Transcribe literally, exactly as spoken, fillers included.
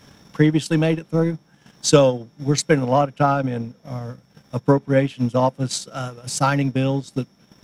previously made it through. So we're spending a lot of time in our appropriations office uh, assigning bills that